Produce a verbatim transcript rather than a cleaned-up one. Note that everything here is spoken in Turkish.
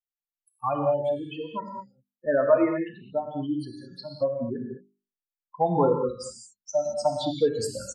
Hayır, şöyle bir şey olmaz mı? Beraber yemek için. Ben tuzluyu seçerim, sen tatlıyı. Combo yaparız. Sen, sen çiftlik istersin.